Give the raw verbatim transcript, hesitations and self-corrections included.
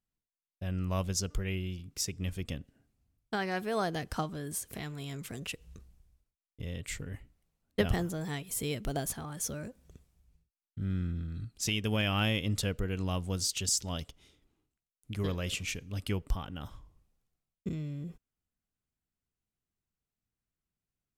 then love is a pretty significant. Like, I feel like that covers family and friendship. Yeah, true. Depends no. on how you see it, but that's how I saw it. Mm. See, the way I interpreted love was just like your relationship, like your partner. Mm.